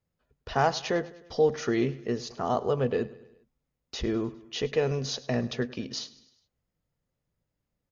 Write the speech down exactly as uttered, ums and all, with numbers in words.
Pastured poultry is not limited to chickens and turkeys.